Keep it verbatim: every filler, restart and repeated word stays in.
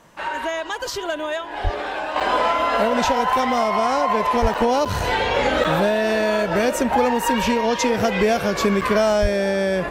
אז מה תשאיר לנו היום? היום נשאר את כמה אהבה ואת כל הכוח, ובעצם כולם עושים שיר, עוד שיר אחד ביחד שנקרא